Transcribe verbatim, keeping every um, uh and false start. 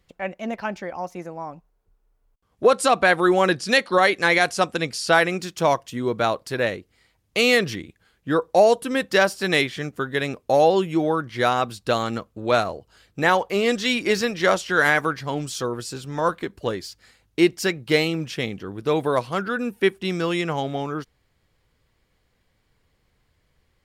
in the country all season long. What's up, everyone? It's Nick Wright, and I got something exciting to talk to you about today. Angie, your ultimate destination for getting all your jobs done well. Now, Angie isn't just your average home services marketplace. It's a game changer with over one hundred fifty million homeowners